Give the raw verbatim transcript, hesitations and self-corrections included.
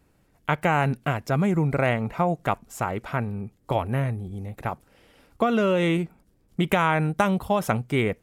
อาการอาจจะไม่รุนแรงเท่ากับสายพันธุ์ก่อนหน้านี้นะครับก็เลยมีการตั้งข้อสังเกต